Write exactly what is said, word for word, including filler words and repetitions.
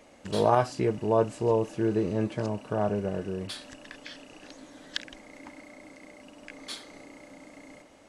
Velocity of blood flow through the internal carotid artery.